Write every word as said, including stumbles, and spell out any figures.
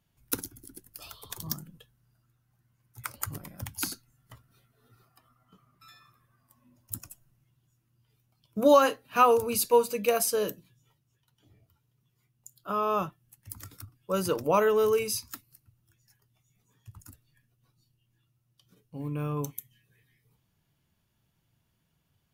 pond plants. What? How are we supposed to guess it? Uh, what is it? Water lilies? Oh no.